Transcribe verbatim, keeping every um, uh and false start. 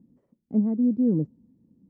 And how do you do, Miss